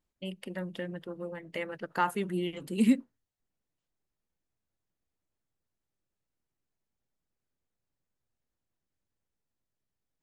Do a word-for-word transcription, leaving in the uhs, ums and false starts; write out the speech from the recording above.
एक किलोमीटर में तो दो घंटे, मतलब काफी भीड़ थी।